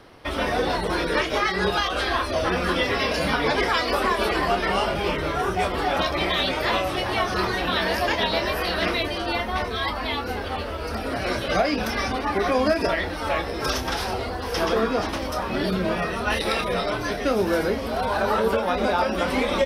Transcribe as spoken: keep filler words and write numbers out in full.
भाई फोटो हो गया क्या? हो गया? कितना हो गया भाई?